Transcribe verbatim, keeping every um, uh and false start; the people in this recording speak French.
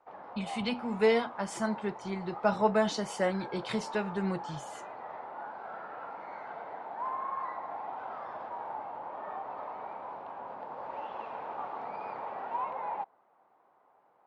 Il fut découvert à Sainte-Clotilde par Robin Chassaigne et Christophe de Mautis.